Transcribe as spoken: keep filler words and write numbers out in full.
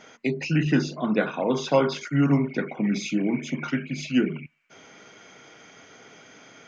etliches an der Haushaltsführung der Kommission zu kritisieren.